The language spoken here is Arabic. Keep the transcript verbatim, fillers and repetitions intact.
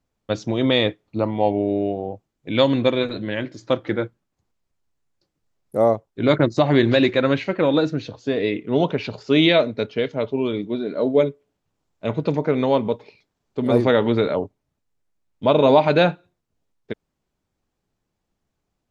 ما اسمه ايه مات لما ابو اللي هو من در من عيلة ستارك ده، اه. اللي هو كان صاحب الملك. انا مش فاكر والله اسم الشخصيه ايه. المهم كانت شخصيه انت شايفها طول الجزء الاول. انا كنت مفكر ان هو البطل ثم ايوه. اتفرج على الجزء الاول مره واحده.